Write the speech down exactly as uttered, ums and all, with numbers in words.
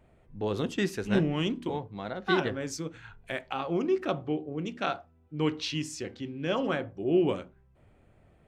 Boas notícias, né? Muito. Pô, maravilha. Cara, mas o, é, a única, bo- única notícia que não é boa